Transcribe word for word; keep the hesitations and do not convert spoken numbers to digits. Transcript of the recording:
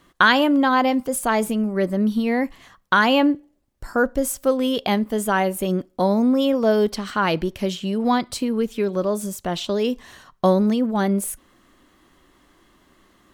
I am not emphasizing rhythm here. I am purposefully emphasizing only low to high because you want to, with your littles especially, only ones.